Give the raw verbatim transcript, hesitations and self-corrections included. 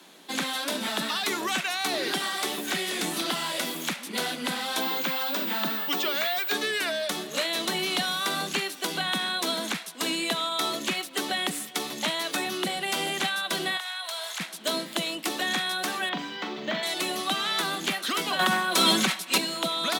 Are you ready? Life is life. Na, na, na, na, na. Put your hands in the air. When we all give the power, we all give the best. Every minute of an hour, don't think about the rest. Then you all give Come the on. Power. You all